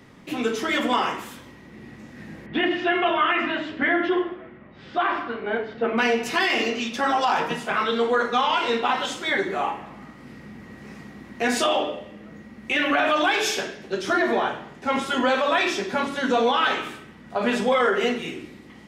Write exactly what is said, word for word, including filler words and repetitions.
from the tree of life. This symbolizes spiritual sustenance to maintain eternal life. It's found in the Word of God and by the Spirit of God. And so, in Revelation, the tree of life comes through revelation, comes through the life of His Word in you.